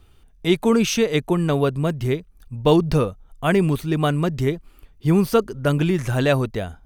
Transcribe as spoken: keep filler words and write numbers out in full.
एकोणीसशे एकोणनव्वद मध्ये बौद्ध आणि मुस्लिमांमध्ये हिंसक दंगली झाल्या होत्या.